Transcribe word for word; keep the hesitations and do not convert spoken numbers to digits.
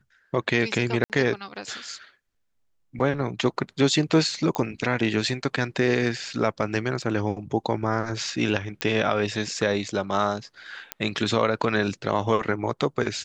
Ok, ok, mira físicamente que, con abrazos. bueno, yo, cre- yo siento es lo contrario, yo siento que antes la pandemia nos alejó un poco más y la gente a veces se aísla más, e incluso ahora con el trabajo remoto, pues